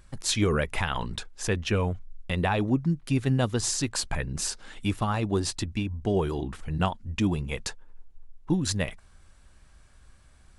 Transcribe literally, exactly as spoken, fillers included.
"That's your account," said Joe, "and I wouldn't give another sixpence if I was to be boiled for not doing it. Who's next?"